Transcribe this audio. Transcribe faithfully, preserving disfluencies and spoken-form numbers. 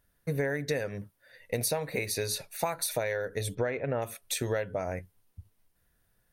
very dim. In some cases, foxfire is bright enough to read by.